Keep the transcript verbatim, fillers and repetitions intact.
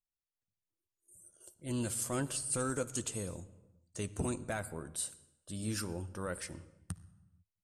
In the front third of the tail, they point backwards, the usual direction.